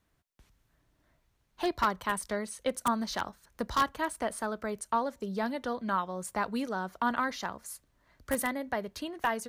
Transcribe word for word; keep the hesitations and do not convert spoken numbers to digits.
Hey podcasters, it's On the Shelf, the podcast that celebrates all of the young adult novels that we love on our shelves. Presented by the Teen Advisor